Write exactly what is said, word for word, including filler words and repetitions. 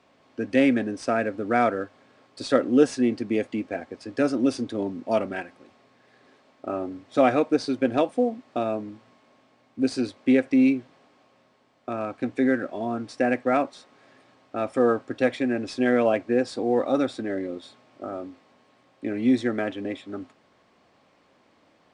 the daemon inside of the router to start listening to B F D packets. It doesn't listen to them automatically. Um, so I hope this has been helpful. Um, this is B F D uh, configured on static routes uh, for protection in a scenario like this or other scenarios. Um, you know, use your imagination. I'm